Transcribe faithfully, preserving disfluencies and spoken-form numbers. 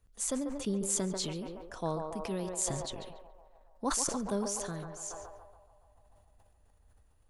The seventeenth century, called the Great Century, was of those times.